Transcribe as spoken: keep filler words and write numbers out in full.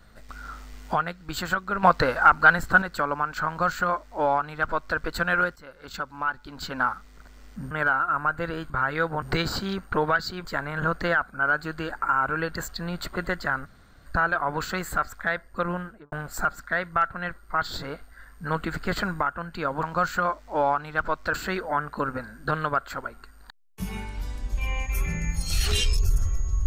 অনেক বিশেষজ্ঞের মতে আফগানিস্তানে চলমান সংঘর্ষ ও অনিরাপত্তার পেছনে রয়েছে এসব মার্কিন সেনা। মেরা আমাদের এই ভাই ও বোন দেশি প্রবাসী চ্যানেল হতে আপনারা যদি আরও লেটেস্ট নিউজ পেতে চান তাহলে অবশ্যই সাবস্ক্রাইব করুন এবং সাবস্ক্রাইব বাটনের পাশে নোটিফিকেশন বাটনটি সংঘর্ষ ও অনিরাপত্তার সেই অন করবেন। ধন্যবাদ সবাইকে।